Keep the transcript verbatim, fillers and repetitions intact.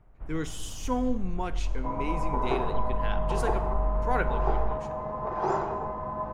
There is so much amazing data that you can have, just like a product like Wave Motion.